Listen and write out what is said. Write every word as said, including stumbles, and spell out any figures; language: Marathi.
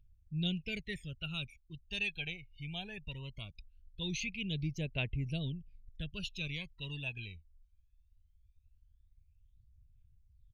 नंतर ते स्वतःच उत्तरेकडे हिमालय पर्वतात कौशिकी नदीच्या काठी जाऊन तपश्चर्या करू लागले.